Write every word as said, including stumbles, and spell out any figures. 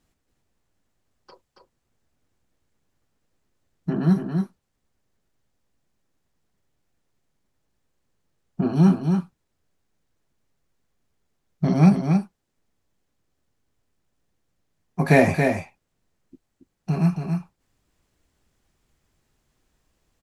Mm-mm, mm-mm, mm-mm, mm-mm. Oke. Mm-mm, mm-mm.